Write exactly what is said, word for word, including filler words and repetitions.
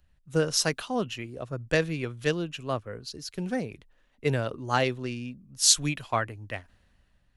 The psychology of a bevy of village lovers is conveyed in a lively, sweethearting dance.